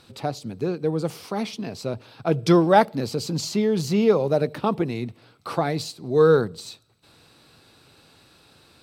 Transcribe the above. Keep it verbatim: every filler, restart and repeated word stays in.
Testament. There was a freshness, a, a directness, a sincere zeal that accompanied Christ's words.